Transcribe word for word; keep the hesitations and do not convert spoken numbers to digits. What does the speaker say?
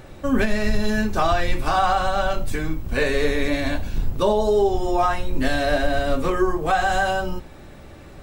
Rent I've had to pay, though I never went.